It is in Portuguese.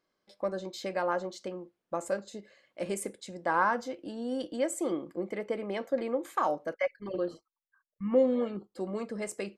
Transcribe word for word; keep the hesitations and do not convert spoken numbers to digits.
que quando a gente chega lá a gente tem bastante é, receptividade e, e assim, o entretenimento ali não falta, a tecnologia muito, muito respeitoso.